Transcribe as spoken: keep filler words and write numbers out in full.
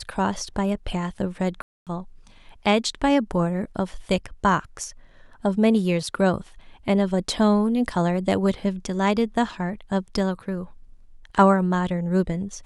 crossed by a path of red gravel, edged by a border of thick box, of many years' growth, and of a tone and color that would have delighted the heart of Delacroix, our modern Rubens,